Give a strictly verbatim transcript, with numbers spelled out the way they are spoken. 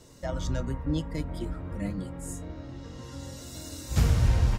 Должно быть никаких границ.